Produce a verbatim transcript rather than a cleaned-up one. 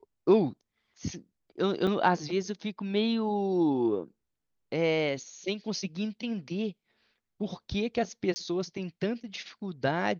Ou, se- eu, eu- às vezes eu fico meio é, sem conseguir entender por que que as pessoas têm tanta dificuldade